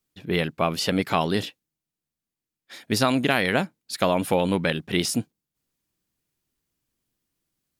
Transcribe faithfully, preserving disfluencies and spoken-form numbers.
ved hjelp av kjemikalier. Hvis han greier det, skal han få Nobelprisen.